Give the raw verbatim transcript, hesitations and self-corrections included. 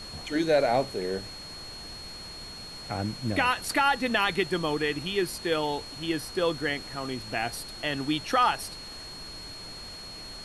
threw that out there. Um, no. Scott Scott did not get demoted. He is still he is still Grant County's best, and we trust